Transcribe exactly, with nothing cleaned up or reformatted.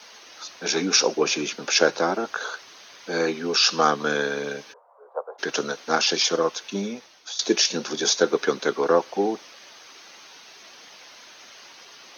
że już ogłosiliśmy przetarg, już mamy zabezpieczone nasze środki. W styczniu dwudziestego piątego roku